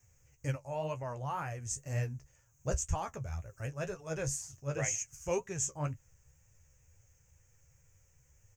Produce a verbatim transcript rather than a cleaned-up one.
in all of our lives, and let's talk about it, right? Let it let us let right. us focus on